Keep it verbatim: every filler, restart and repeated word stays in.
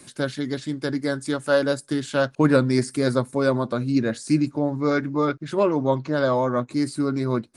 mesterséges intelligencia fejlesztése, hogyan néz ki ez a folyamat a híres Silicon Völgyből, és valóban kell-e arra készülni, hogy